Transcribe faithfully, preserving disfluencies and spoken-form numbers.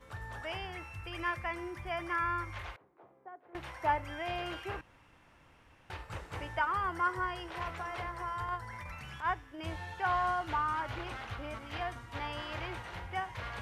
वेत्ति न कंचन सर्वेषु पितामह इह परः अग्निष्टोमादिभिर्यज्ञैरिष्ट